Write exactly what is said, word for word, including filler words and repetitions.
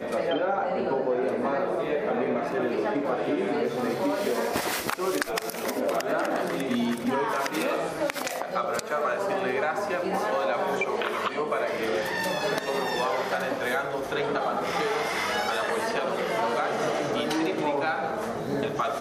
La ciudad, en pocos días más, también va a ser el equipo aquí, es un edificio histórico y, y hoy también aprovechar para decirle gracias por todo el apoyo que nos dio para que nosotros podamos estar entregando treinta patrulleros a la policía local y triplicar el patrullo.